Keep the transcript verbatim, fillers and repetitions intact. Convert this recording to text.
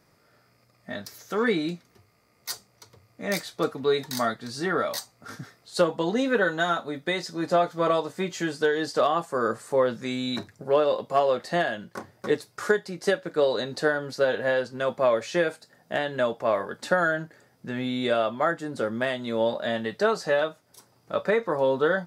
And three, inexplicably marked zero. So believe it or not, we've basically talked about all the features there is to offer for the Royal Apollo ten. It's pretty typical in terms that it has no power shift and no power return. The uh, margins are manual, and it does have a paper holder